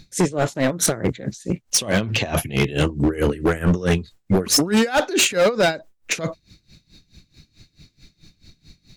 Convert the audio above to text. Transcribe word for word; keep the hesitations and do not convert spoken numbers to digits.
Jesse's last name. I'm sorry, Jesse. Sorry, I'm caffeinated. I'm really rambling. We're... Were you at the show that Truck